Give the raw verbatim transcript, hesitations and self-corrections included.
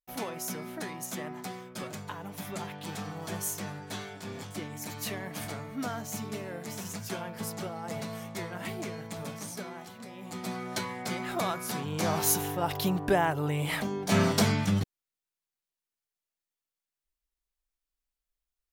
voice of reason, but I don't fucking listen. Days have turned from months to years as time goes by and you're not here beside me. It haunts me all so fucking badly.